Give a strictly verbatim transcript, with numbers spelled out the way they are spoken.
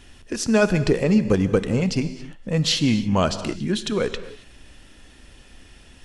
It's nothing to anybody but Auntie, and she must get used to it.